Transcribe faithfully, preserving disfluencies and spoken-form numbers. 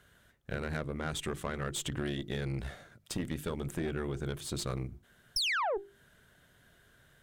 And I have a Master of Fine Arts degree in T V, film, and theater with an emphasis on